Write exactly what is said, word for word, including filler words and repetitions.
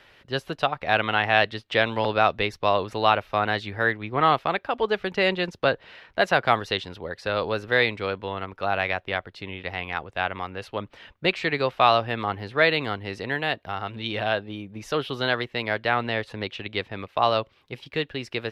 just the talk Adam and I had, just general about baseball. It was a lot of fun. As you heard, we went off on a couple different tangents, but that's how conversations work. So it was very enjoyable, and I'm glad I got the opportunity to hang out with Adam on this one. Make sure to go follow him on his writing, on his internet. Um, the, uh, the, the socials and everything are down there, so make sure to give him a follow. If you could, please give us